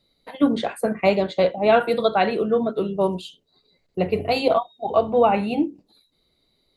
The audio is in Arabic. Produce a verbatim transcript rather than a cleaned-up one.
اهله مش احسن حاجه، مش هي- هيعرف يضغط عليه يقول لهم ما تقولهمش. لكن اي اب واب واعيين